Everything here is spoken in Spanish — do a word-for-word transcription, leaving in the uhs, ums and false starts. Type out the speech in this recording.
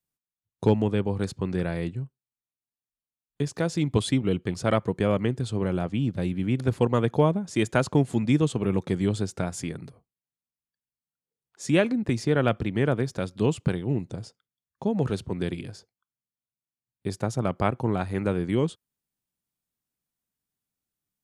¿Cómo debo responder a ello? Es casi imposible el pensar apropiadamente sobre la vida y vivir de forma adecuada si estás confundido sobre lo que Dios está haciendo. Si alguien te hiciera la primera de estas dos preguntas, ¿cómo responderías? ¿Estás a la par con la agenda de Dios?